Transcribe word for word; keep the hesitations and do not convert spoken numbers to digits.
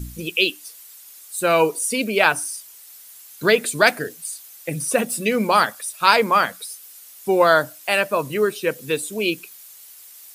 the eight. So C B S breaks records and sets new marks, high marks for N F L viewership this week.